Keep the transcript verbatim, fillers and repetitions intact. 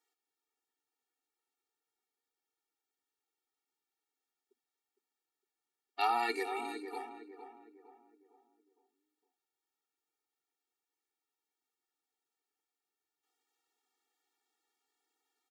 Ay, qué rico.